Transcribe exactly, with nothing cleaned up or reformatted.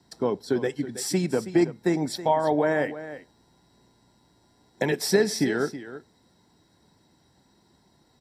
scope so that you can see the big things far away. And it says here,